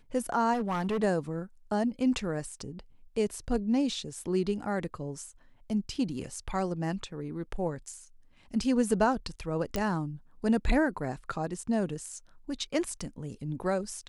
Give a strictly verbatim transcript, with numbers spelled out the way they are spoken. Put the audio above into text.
His eye wandered over, uninterested, its pugnacious leading articles and tedious parliamentary reports, and he was about to throw it down when a paragraph caught his notice, which instantly engrossed